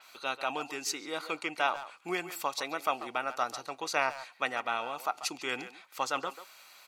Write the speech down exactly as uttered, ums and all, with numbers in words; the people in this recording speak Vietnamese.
Cảm ơn tiến sĩ Khương Kim Tạo, nguyên Phó Chánh Văn phòng Ủy ban An toàn Giao thông Quốc gia và nhà báo Phạm Trung Tuyến, Phó Giám đốc